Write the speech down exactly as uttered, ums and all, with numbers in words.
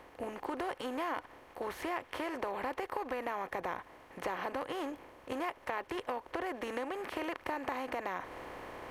ᱩᱱᱠᱩ ᱫᱚ ᱤᱧᱟᱹᱜ ᱠᱩᱥᱤᱭᱟᱜ ᱠᱷᱮᱞ ᱫᱚᱦᱲᱟ ᱛᱮᱠᱚ ᱵᱮᱱᱟᱣ ᱟᱠᱟᱫᱟ, ᱡᱟᱦᱟᱸ ᱫᱚ ᱤᱧ ᱤᱧᱟᱹᱜ ᱠᱟᱹᱴᱤᱡ ᱚᱠᱛᱚ ᱨᱮ ᱫᱤᱱᱟᱹᱢᱤᱧ ᱠᱷᱮᱞᱮᱫ ᱠᱟᱱ ᱛᱟᱦᱮᱸ ᱠᱟᱱᱟ᱾